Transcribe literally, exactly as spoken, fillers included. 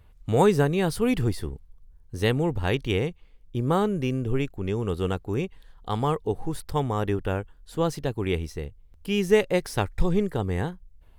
মই জানি আচৰিত হৈছো যে মোৰ ভাইটিয়ে ইমান দিন ধৰি কোনেও নজনাকৈ আমাৰ অসুস্থ মা-দেউতাৰ চোৱাচিতা কৰি আহিছে। কি যে এক স্বাৰ্থহীন কামেয়া।